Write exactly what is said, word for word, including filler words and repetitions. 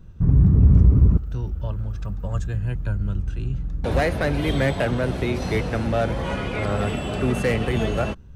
तो ऑलमोस्ट हम पहुंच गए हैं टर्मिनल थ्री। तो गाइस फाइनली मैं terminal three get number two से एंट्री लूँगा।